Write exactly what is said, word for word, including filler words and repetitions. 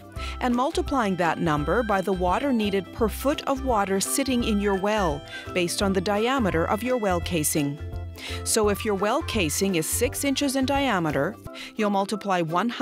and multiplying that number by the water needed per foot of water sitting in your well, based on the diameter of your well casing. So if your well casing is six inches in diameter, you'll multiply one